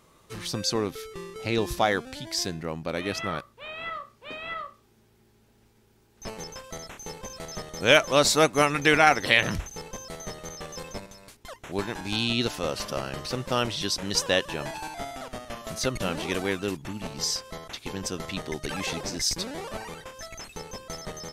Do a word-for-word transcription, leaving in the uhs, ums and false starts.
some sort of hail, fire, peak syndrome, but I guess not. Yeah, let's not gonna do that again. Wouldn't be the first time. Sometimes you just miss that jump. And sometimes you get away with little booties to convince other people that you should exist.